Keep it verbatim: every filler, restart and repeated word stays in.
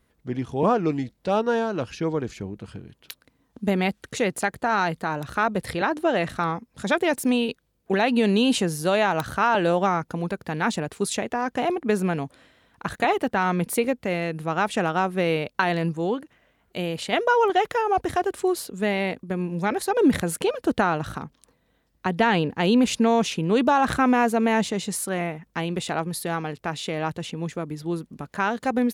ולכאורה לא ניתן היה לחשוב על אפשרות אחרת. באמת, כשהצגת את ההלכה בתחילת דבריך, חשבתי לעצמי, אולי הגיוני שזוהי ההלכה לאור הכמות הקטנה של הדפוס שהייתה קיימת בזמנו. אך כעת אתה מציג את דבריו של הרב איילנבורג, שהם באו על רקע מהפכת הדפוס, ובמובן מסוים הם מחזקים את אותה ההלכה. עדיין, האם ישנו שינוי בהלכה מאז המאה ה-שש עשרה? האם בשלב מסוים עלתה שאלת השימוש והבזבוז בקרקע